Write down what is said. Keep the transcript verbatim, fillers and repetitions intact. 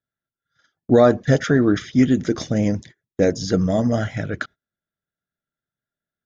Rod Petrie refuted the claim that Zemmama had a